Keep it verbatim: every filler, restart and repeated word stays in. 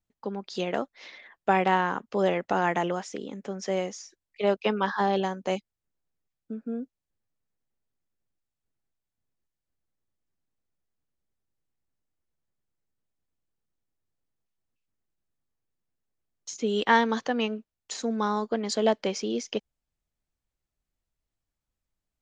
como quiero para poder pagar algo así. Entonces, creo que más adelante. Ujú. Sí, además también sumado con eso la tesis, que